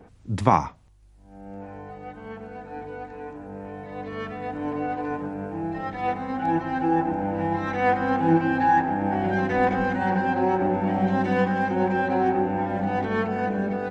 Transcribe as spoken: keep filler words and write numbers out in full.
Dwa.